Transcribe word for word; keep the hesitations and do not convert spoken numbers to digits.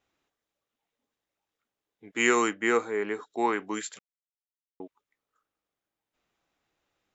белый бегая легко и быстро